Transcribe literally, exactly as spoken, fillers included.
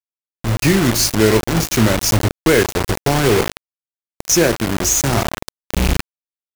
Use little instruments on the bridge of the violin, tapping the sound.